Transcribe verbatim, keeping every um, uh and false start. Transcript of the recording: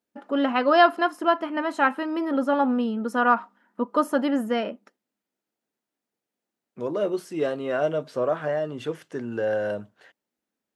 كل حاجة، وهي في نفس الوقت احنا مش عارفين مين اللي ظلم مين بصراحة في القصة دي بالذات. والله بصي، يعني انا بصراحة يعني شفت ال